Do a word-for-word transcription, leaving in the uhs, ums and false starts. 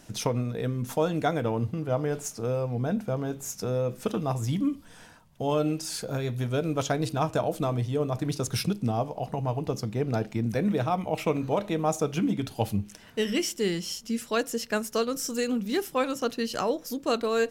Jetzt schon im vollen Gange da unten. Wir haben jetzt, äh, Moment, wir haben jetzt äh, Viertel nach sieben und äh, wir werden wahrscheinlich nach der Aufnahme hier und nachdem ich das geschnitten habe, auch noch mal runter zur Game Night gehen, denn wir haben auch schon Board Game Master Jimmy getroffen. Richtig, die freut sich ganz doll, uns zu sehen und wir freuen uns natürlich auch super doll,